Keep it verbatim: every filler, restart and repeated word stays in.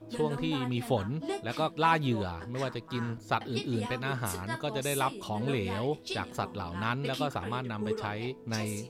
ช่วงที่มีฝนแล้วก็ล่าเหยื่อไม่ว่าจะกินสัตว์อื่นๆเป็นอาหารก็จะได้รับของเหลวจากสัตว์เหล่านั้นแล้วก็สามารถนำไปใช้ใน